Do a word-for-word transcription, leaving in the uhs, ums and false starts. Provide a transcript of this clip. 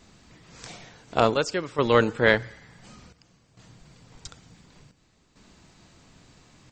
Uh, let's go before the Lord in prayer.